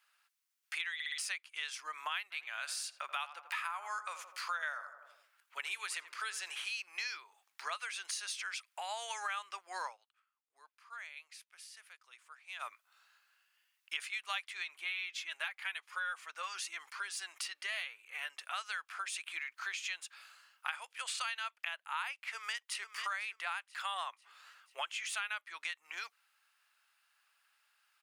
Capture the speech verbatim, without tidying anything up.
Peter Yusik is reminding us about the power of prayer. When he was in prison, he knew brothers and sisters all around the world were praying specifically for him. If you'd like to engage in that kind of prayer for those in prison today and other persecuted Christians, I hope you'll sign up at I commit to pray dot com. Once you sign up, you'll get new